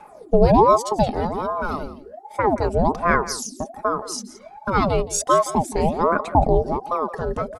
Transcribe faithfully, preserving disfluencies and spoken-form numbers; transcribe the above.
The wedding was to be early away, from Government House, of course, and I need scarcely say how much we all hope you will come back